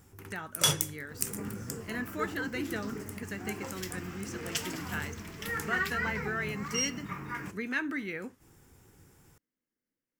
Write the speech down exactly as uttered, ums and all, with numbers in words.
out over the years. And unfortunately they don't, because I think it's only been recently digitized. But the librarian did remember you